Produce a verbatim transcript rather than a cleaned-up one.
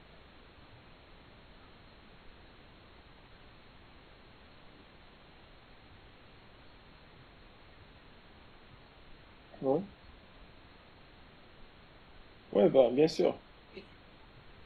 Ouais. Ouais, bah, bien sûr.